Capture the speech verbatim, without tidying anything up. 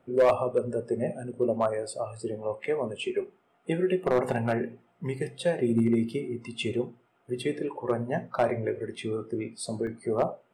വിവാഹബന്ധത്തിന് അനുകൂലമായ സാഹചര്യങ്ങളൊക്കെ വന്നു ചേരും. ഇവരുടെ പ്രവർത്തനങ്ങൾ മികച്ച രീതിയിലേക്ക് എത്തിച്ചേരും. വിജയത്തിൽ കുറഞ്ഞ കാര്യങ്ങൾ ഇവരുടെ ജീവിതത്തിൽ സംഭവിക്കുക